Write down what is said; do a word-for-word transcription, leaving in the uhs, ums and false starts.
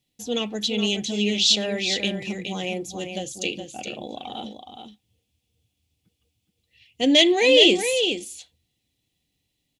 An opportunity until you're sure you're in compliance with the state and federal law. And then raise. And then raise.